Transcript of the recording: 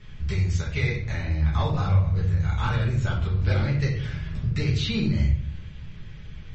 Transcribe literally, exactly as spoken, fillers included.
Pensa che eh, Audaro ha realizzato veramente decine